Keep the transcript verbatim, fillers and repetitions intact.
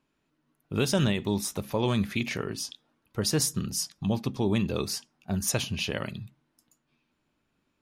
This enables the following features: persistence, multiple windows, and session sharing.